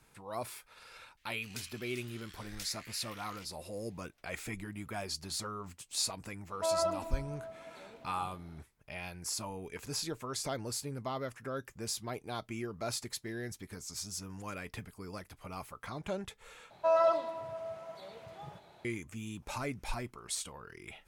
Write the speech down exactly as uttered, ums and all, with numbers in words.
rough. I was debating even putting this episode out as a whole, but I figured you guys deserved something versus nothing. Um, and so if this is your first time listening to Bob After Dark, this might not be your best experience because this isn't what I typically like to put out for content. The Pied Piper story.